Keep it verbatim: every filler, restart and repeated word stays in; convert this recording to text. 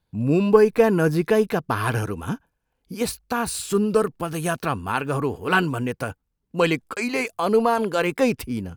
मुम्बईका नजिकैका पाहाडहरूमा यस्ता सुन्दर पदयात्रा मार्गहरू होलान् भन्ने त मैले कहिल्यै अनुमान गरेकै थिइनँ।